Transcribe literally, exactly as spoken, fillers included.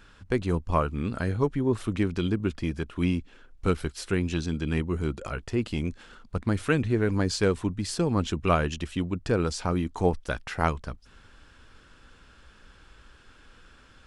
Beg your pardon. I hope you will forgive the liberty that we, perfect strangers in the neighborhood, are taking, but my friend here and myself would be so much obliged if you would tell us how you caught that trout up